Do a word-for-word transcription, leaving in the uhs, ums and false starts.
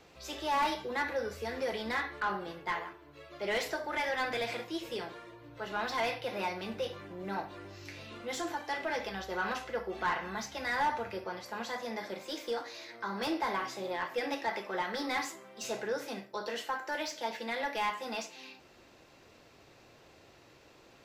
sí que hay una producción de orina aumentada. ¿Pero esto ocurre durante el ejercicio? Pues vamos a ver que realmente no. No es un factor por el que nos debamos preocupar, más que nada porque cuando estamos haciendo ejercicio aumenta la segregación de catecolaminas y se producen otros factores que al final lo que hacen es